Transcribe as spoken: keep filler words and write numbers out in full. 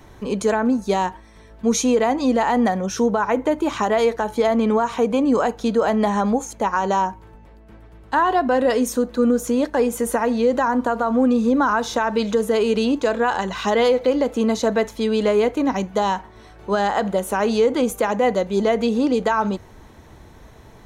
إجرامية، مشيرا إلى أن نشوب عدة حرائق في آن واحد يؤكد أنها مفتعلة. أعرب الرئيس التونسي قيس سعيد عن تضامنه مع الشعب الجزائري جراء الحرائق التي نشبت في ولايات عدة، وأبدى سعيد استعداد بلاده لدعم